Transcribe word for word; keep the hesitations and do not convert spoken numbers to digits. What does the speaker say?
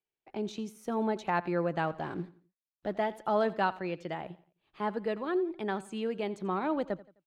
and she's so much happier without them. But that's all I've got for you today. Have a good one, and I'll see you again tomorrow with a